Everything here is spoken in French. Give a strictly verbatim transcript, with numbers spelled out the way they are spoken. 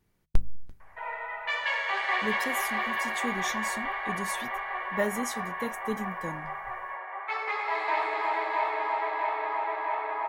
Les pièces sont constituées de chansons et de suites basées sur des textes d'Ellington.